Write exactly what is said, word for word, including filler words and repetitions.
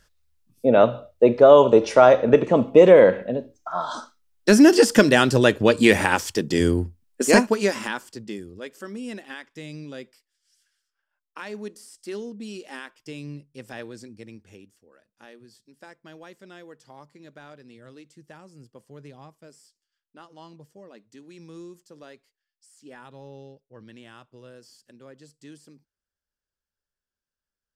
you know, they go, they try, and they become bitter. And it, ah. Doesn't it just come down to like what you have to do? It's yeah. like what you have to do. Like for me in acting, like I would still be acting if I wasn't getting paid for it. I was, in fact, my wife and I were talking about in the early two thousands before The Office, not long before, like, do we move to like Seattle or Minneapolis? And do I just do some